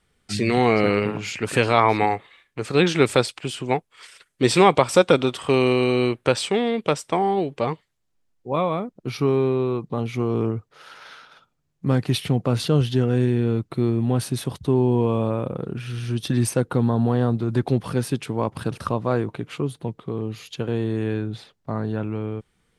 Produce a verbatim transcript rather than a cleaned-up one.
Sinon, euh, D'accord. je le fais rarement. Il faudrait que je le fasse plus souvent. Mais sinon, à part ça, t'as d'autres euh, passions, passe-temps ou pas? Ouais, ouais. Je, ben, je, ma question patient, je dirais euh, que moi, c'est surtout, euh, j'utilise ça comme un moyen de décompresser, tu vois, après le travail ou quelque chose. Donc, euh, je dirais, ben, il y a le,